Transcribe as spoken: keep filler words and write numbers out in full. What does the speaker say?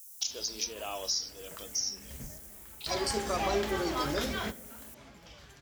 em geral, assim, daria pra dizer. Aí você trabalha por aí também?